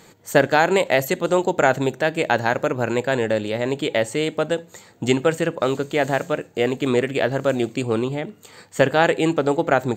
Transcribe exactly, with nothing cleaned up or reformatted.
सरकार ने ऐसे पदों को प्राथमिकता के आधार पर भरने का निर्णय लिया है, यानी कि ऐसे पद जिन पर सिर्फ अंक के आधार पर यानी कि मेरिट के आधार पर नियुक्ति होनी है, सरकार इन पदों को प्राथमिकता